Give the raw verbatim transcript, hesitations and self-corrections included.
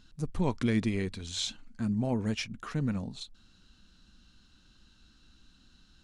the poor gladiators and more wretched criminals.